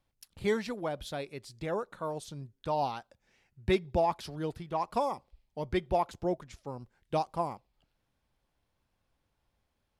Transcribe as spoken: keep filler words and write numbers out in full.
here's your website. It's derek carlson dot big box realty dot com or big box brokerage firm dot com.